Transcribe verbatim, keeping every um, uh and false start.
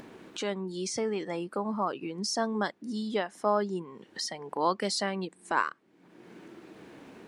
盡以色列理工學院生物醫藥科研成果嘅商業化